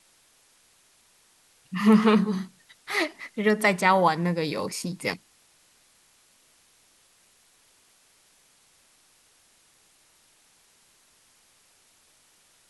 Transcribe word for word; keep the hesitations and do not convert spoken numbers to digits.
就在家玩那个游戏这样。